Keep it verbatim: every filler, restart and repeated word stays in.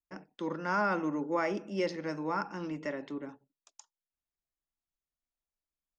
tornà a l'Uruguai i es graduà en literatura.